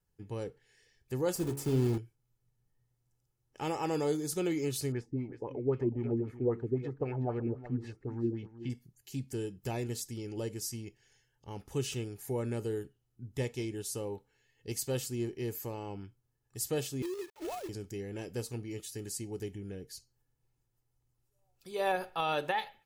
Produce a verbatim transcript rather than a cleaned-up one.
But the rest of the team, I don't, I don't know. It's going to be interesting to see what they do moving forward because they just don't have enough pieces to really keep keep the dynasty and legacy um, pushing for another decade or so. Especially if, um, especially if isn't there, and that, that's going to be interesting to see what they do next. Yeah, uh, that